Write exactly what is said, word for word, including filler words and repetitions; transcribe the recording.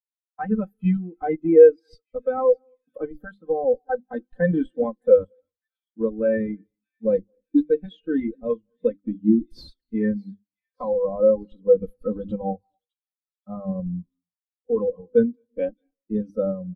I have a few ideas about, I mean, first of all, I, I kind of just want to relay, like, is the history of, like, the Utes in Colorado, which is where the original um, portal opened, okay. is, um,